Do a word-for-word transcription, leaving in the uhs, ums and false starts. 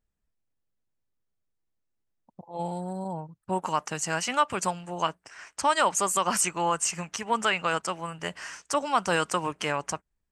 어, 좋을 것 같아요. 제가 싱가포르 정보가 전혀 없었어가지고 지금 기본적인 거 여쭤보는데 조금만 더 여쭤볼게요. 어차피.